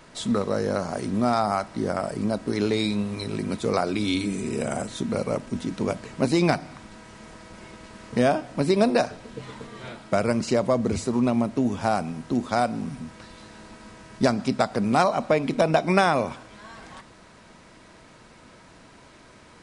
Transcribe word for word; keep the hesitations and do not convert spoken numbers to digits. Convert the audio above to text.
Saudara ya ingat, ya ingat wiling, wiling ojo lali, ya saudara puji Tuhan. Masih ingat? Ya, masih ingat enggak? Barang siapa berseru nama Tuhan, Tuhan yang kita kenal apa yang kita enggak kenal?